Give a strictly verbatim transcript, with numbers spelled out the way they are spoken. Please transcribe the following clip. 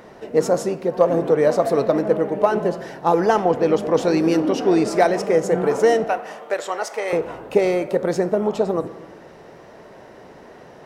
Es así que todas las autoridades absolutamente preocupantes. Hablamos de los procedimientos judiciales que se presentan, personas que, que, que presentan muchas anotaciones.